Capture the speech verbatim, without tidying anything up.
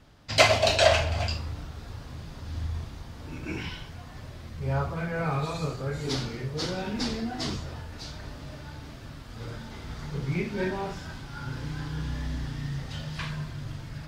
Git venas.